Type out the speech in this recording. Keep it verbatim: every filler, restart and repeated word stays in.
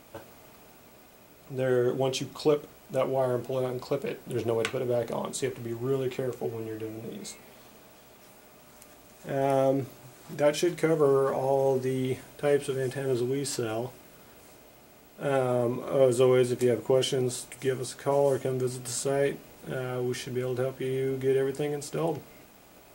there, once you clip that wire and pull it out and clip it, there's no way to put it back on. So you have to be really careful when you're doing these. Um, that should cover all the types of antennas we sell. Um, as always, if you have questions, give us a call or come visit the site. Uh, we should be able to help you get everything installed.